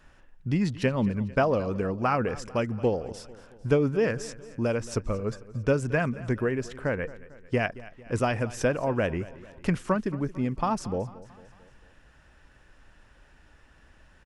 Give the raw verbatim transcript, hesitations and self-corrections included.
These gentlemen bellow their loudest like bulls, though this, let us suppose, does them the greatest credit. Yet, as I have said already, confronted with the impossible,